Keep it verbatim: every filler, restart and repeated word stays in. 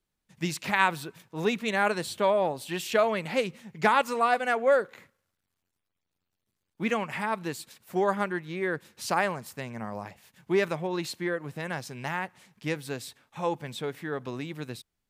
These calves leaping out of the stalls, just showing, hey, God's alive and at work. We don't have this four hundred year silence thing in our life. We have the Holy Spirit within us, and that gives us hope. And so if you're a believer this